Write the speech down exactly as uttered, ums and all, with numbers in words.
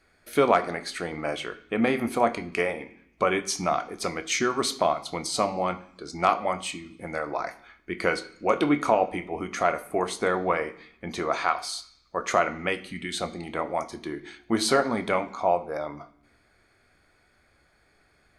feel like an extreme measure. It may even feel like a game, but it's not. It's a mature response when someone does not want you in their life. Because what do we call people who try to force their way into a house or try to make you do something you don't want to do? We certainly don't call them